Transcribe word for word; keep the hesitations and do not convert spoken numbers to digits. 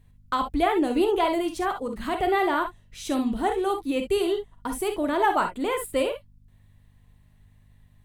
आपल्या नवीन गॅलरीच्या उद्घाटनाला शंभर लोक येतील असे कोणाला वाटले असते?